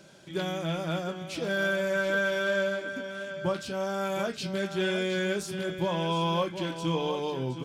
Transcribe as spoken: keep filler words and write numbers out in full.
دیدم که با چشم جسم پاک تو